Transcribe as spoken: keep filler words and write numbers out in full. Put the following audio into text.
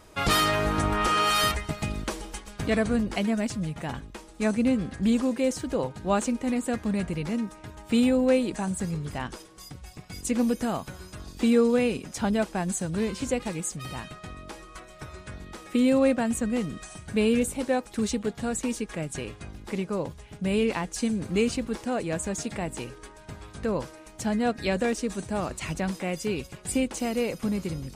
여러분 안녕하십니까? 여기는 미국의 수도 워싱턴에서 보내드리는 브이오에이 방송입니다. 지금부터 브이오에이 저녁 방송을 시작하겠습니다. 브이오에이 방송은 매일 새벽 두 시부터 세 시까지, 그리고 매일 아침 네 시부터 여섯 시까지, 또 저녁 여덟 시부터 자정까지 세 차례 보내드립니다.